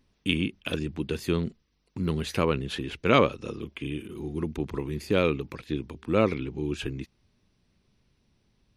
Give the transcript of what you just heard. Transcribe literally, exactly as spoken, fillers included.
e a Diputación non estaba nin se esperaba, dado que o Grupo Provincial do Partido Popular levou esa iniciativa